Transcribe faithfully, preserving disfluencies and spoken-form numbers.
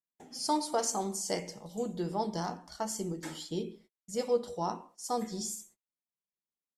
cent soixante-sept route de Vendat, tracé modifié, zéro trois, cent dix